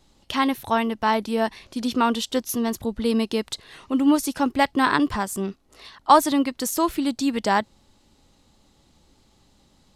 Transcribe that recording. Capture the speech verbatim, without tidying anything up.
Keine Freunde bei dir, die dich mal unterstützen, wenn es Probleme gibt. Und du musst dich komplett neu anpassen. Außerdem gibt es so viele Diebe da,